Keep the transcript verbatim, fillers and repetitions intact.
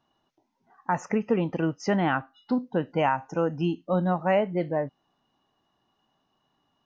Ha scritto l'introduzione a "Tutto il teatro" di Honoré de Balzac.